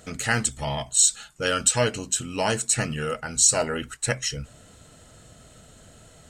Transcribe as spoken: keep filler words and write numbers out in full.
and counterparts, they are entitled to life tenure and salary protection.